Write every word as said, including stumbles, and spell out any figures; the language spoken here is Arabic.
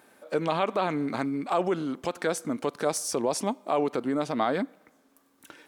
النهارده هن, هن اول بودكاست من بودكاست الوصله او تدوينه سمعيه.